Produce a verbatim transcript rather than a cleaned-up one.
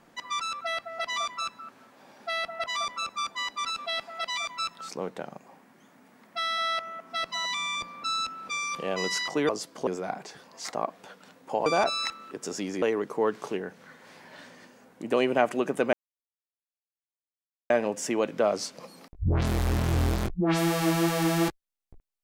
Slow it down. And let's clear. Pause, play that. Stop. Pause that. It's as easy. Play, record, clear. You don't even have to look at the manual to see what it does.